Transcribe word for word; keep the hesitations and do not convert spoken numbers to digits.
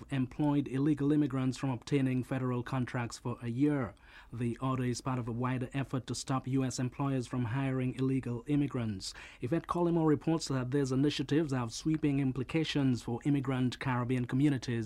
employed illegal immigrants from obtaining federal contracts for a year. The order is part of a wider effort to stop U S employers from hiring illegal immigrants. Yvette Collymore reports that these initiatives have sweeping implications for immigrant Caribbean communities